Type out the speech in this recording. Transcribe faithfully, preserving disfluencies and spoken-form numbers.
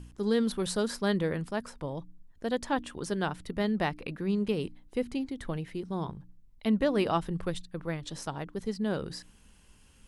The limbs were so slender and flexible that a touch was enough to bend back a green gate fifteen to twenty feet long, and Billy often pushed a branch aside with his nose.